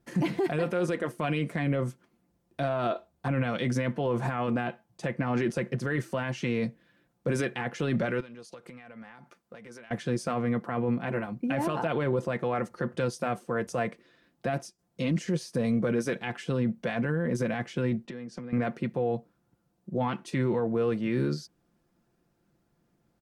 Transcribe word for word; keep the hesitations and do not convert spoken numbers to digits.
I thought that was like a funny kind of, uh, I don't know, example of how that technology, it's like, it's very flashy, but is it actually better than just looking at a map? Like, is it actually solving a problem? I don't know. Yeah. I felt that way with like a lot of crypto stuff where it's like, that's interesting, but is it actually better? Is it actually doing something that people want to or will use?